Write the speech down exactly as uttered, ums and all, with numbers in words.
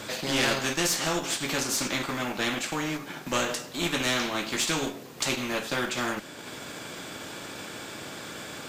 Yeah, this helps because it's some incremental damage for you, but even then, like, you're still taking that third turn.